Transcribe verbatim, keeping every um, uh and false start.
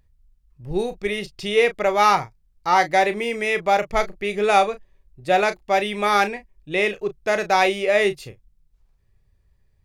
भूपृष्ठीय प्रवाह आ गर्मीमे बर्फक पिघलब जलक परिमाण लेल उत्तरदायी अछि।